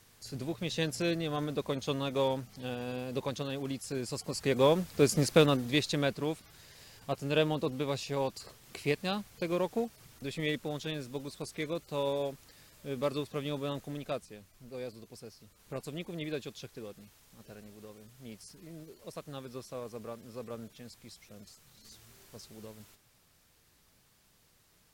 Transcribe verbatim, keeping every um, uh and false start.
Od dwóch miesięcy nie mamy dokończonego, e, dokończonej ulicy Sosnkowskiego. To jest niespełna dwieście metrów, a ten remont odbywa się od kwietnia tego roku. Gdybyśmy mieli połączenie z Bogusławskiego, to bardzo usprawniłoby nam komunikację dojazdu do posesji. Pracowników nie widać od trzech tygodni na terenie budowy. Nic. Ostatnio nawet został zabrany, zabrany ciężki sprzęt z pasu budowy.